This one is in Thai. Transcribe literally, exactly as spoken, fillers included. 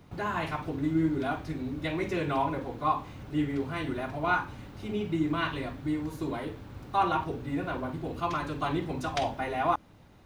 ได้ครับผมรีวิวอยู่แล้วถึงยังไม่เจอน้องเดี๋ยวผมก็รีวิวให้อยู่แล้วเพราะว่าที่นี่ดีมากเลยวิวสวยต้อนรับผมดีตั้งแต่วันที่ผมเข้ามาจนตอนนี้ผมจะออกไปแล้วอ่ะ